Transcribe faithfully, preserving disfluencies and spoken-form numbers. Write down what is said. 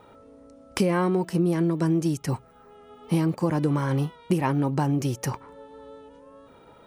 che amo che mi hanno bandito, e ancora domani diranno bandito.